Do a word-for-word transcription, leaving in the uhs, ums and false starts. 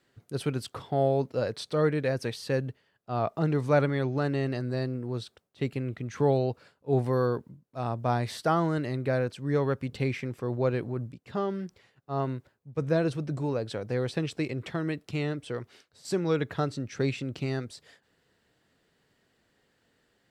That's what it's called. Uh, it started, as I said, uh, under Vladimir Lenin and then was taken control over uh, by Stalin and got its real reputation for what it would become. Um, but that is what the gulags are. They are essentially internment camps or similar to concentration camps.